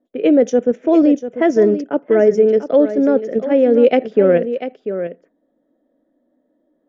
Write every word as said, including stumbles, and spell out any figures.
The image of a fully peasant uprising is also not entirely accurate.